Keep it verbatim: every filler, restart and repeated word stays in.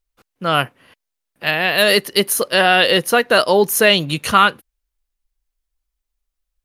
No. Uh, it's it's uh it's like that old saying, you can't